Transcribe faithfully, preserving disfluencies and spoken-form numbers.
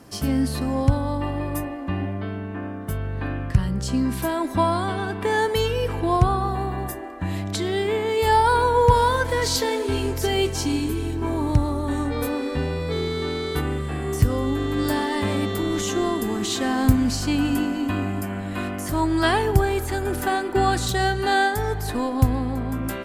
线索，看清繁华的迷惑，只有我的身影最寂寞，从来不说我伤心，从来未曾犯过什么错。